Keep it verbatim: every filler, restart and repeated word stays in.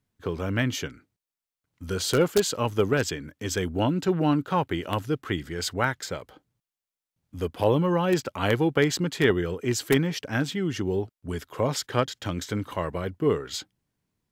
dimension. The surface of the resin is a one-to-one copy of the previous wax-up. The polymerized I V O base material is finished as usual with cross-cut tungsten carbide burrs.